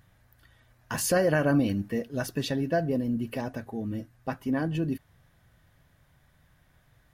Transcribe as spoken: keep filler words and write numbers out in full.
Assai raramente la specialità viene indicata come "pattinaggio di